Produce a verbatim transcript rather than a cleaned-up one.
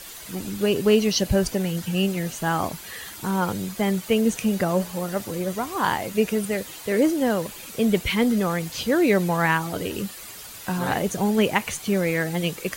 ways you're supposed to maintain yourself, um, then things can go horribly awry, because there there is no independent or interior morality. Uh, right. It's only exterior and ex-